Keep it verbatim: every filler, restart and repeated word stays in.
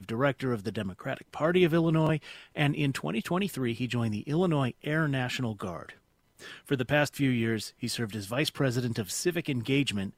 director of the Democratic Party of Illinois, and in twenty twenty-three he joined the Illinois Air National Guard. For the past few years, he served as vice president of civic engagement